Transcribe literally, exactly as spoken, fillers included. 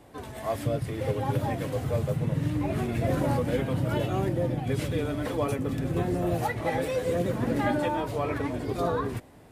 ఆస్వాసి కాబట్టి అనేక పథకాలు తప్పును డైరెక్ట్ వస్తుంది. లేకపోతే ఏదంటే వాలంటీర్లు తీసుకొస్తారు, వాలంటీర్లు తీసుకొస్తారు.